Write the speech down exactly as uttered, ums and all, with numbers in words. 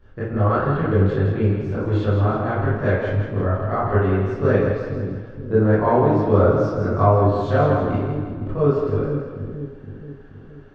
If non-intervention means that we shall not have protection for our property and slaves, then there always was and always shall be opposed to it.